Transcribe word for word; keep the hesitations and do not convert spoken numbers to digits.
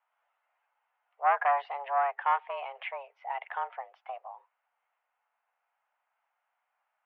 Workers enjoy coffee and treats at conference table.